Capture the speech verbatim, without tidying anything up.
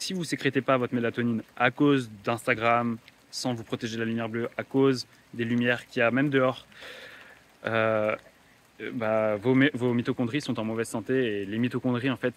Si vous ne sécrétez pas votre mélatonine à cause d'Instagram, sans vous protéger de la lumière bleue, à cause des lumières qu'il y a même dehors, euh, bah, vos, vos mitochondries sont en mauvaise santé. Et les mitochondries, en fait,